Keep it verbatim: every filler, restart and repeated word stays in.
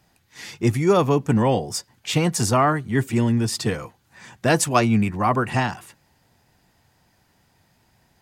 If you have open roles, chances are you're feeling this too. That's why you need Robert Half.